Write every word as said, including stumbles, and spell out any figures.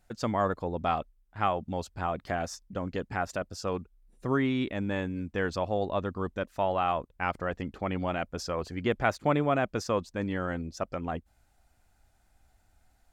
some article about how most podcasts don't get past episode three, and then there's a whole other group that fall out after, I think, twenty-one episodes. If you get past twenty-one episodes, then you're in something like